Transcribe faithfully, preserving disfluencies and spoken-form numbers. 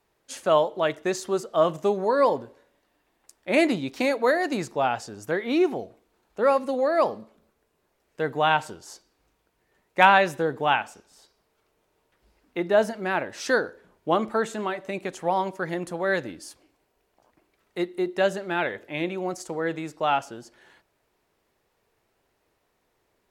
felt like this was of the world. Andy, you can't wear these glasses. They're evil. They're of the world. They're glasses. Guys, they're glasses. It doesn't matter. Sure, one person might think it's wrong for him to wear these. It, it doesn't matter. If Andy wants to wear these glasses,